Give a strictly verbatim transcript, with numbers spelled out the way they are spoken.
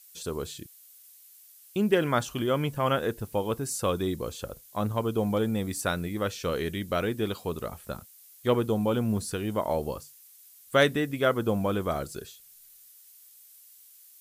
داشته باشید. این دل مشغولی‌ها می‌تواند اتفاقات ساده‌ای باشد. آنها به دنبال نویسندگی و شاعری برای دل خود رفتن، یا به دنبال موسیقی و آواز، و عده دیگر به دنبال ورزش.